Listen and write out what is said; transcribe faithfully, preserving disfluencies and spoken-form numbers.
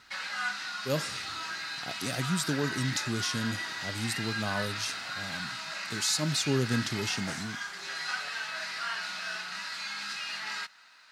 Well, I, yeah, I've used the word intuition. I've used the word knowledge. Um, there's some sort of intuition that you